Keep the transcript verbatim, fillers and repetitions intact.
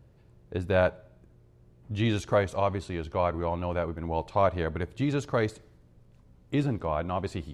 is that Jesus Christ obviously is God. We all know that. We've been well taught here. But if Jesus Christ isn't God, and obviously he,